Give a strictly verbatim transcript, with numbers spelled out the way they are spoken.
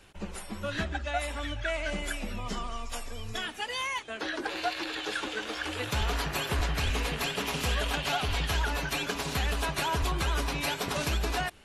तो लग गए हम तेरी मोहब्बत में।